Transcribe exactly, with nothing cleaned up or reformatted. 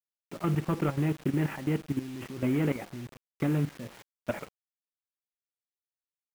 تقضي فترة هناك في المنحة ديت مش قليلة، يعني بتتكلم في